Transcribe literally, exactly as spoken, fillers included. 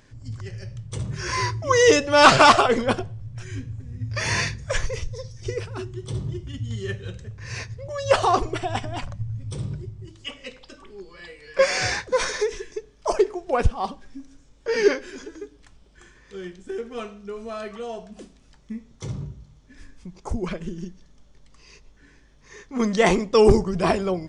วีดมากกูยอมแพ้โอ้ยกูปวดท้องเฮ้ยเซฟบอลโดนมาอีกรอบคุยมึงแย่งตู้กูได้ลง